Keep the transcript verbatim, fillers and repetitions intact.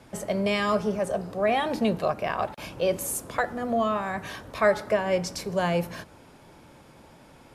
And now he has a brand new book out. It's part memoir, part guide to life.